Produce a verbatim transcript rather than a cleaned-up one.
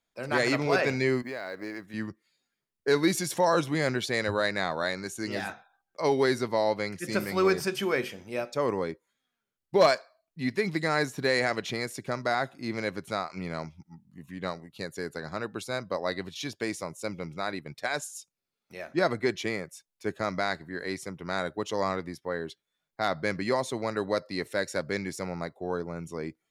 They're not. Yeah, even play. with the new. Yeah, if you, at least as far as we understand it right now, right, and this thing yeah. is always evolving. It's seemingly. a fluid situation. Yeah, totally. But you think the guys today have a chance to come back, even if it's not, you know, if you don't, we can't say it's like one hundred percent, but like if it's just based on symptoms, not even tests, yeah, you have a good chance to come back if you're asymptomatic, which a lot of these players have been. But you also wonder what the effects have been to someone like Corey Linsley